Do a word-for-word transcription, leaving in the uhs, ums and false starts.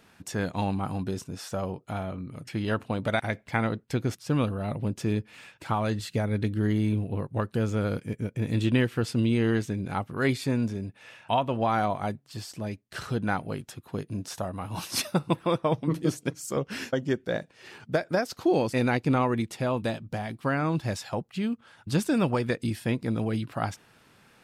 to own my own business. So um, to your point, but I kind of took a similar route. I went to college, got a degree, or worked as a, an engineer for some years in operations. And all the while, I just like could not wait to quit and start my own, own business. So I get that. That That's cool. And I can already tell that background has helped you just in the way that you think and the way you process.